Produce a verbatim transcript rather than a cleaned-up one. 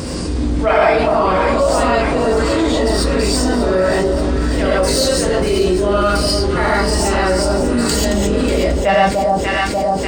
Right. Uh, like the conclusion is pretty similar, and you know, it's just that the laws practice as a media.